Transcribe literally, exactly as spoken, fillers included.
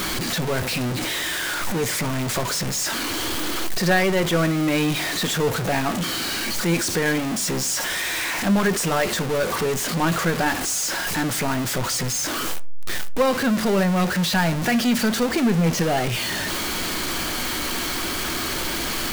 to working with flying foxes. Today they're joining me to talk about the experiences and what it's like to work with microbats and flying foxes. Welcome Pauline, welcome Shane. Thank you for talking with me today.